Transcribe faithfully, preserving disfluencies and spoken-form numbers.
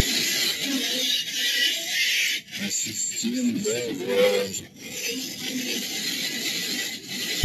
Ассистент, давай.